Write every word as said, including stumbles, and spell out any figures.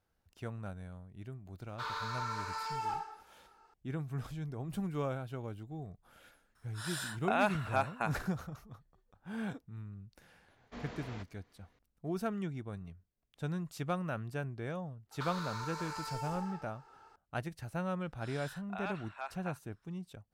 기억나네요. 이름 뭐더라? 그 강남역의 그 친구 이름 불러주는데 엄청 좋아하셔가지고 야, 이게 이런 일인가? 음, 그때 좀 느꼈죠. 오삼육이 번님, 저는 지방 남자인데요. 지방 남자들도 자상합니다. 아직 자상함을 발휘할 상대를 못 찾았을 뿐이죠.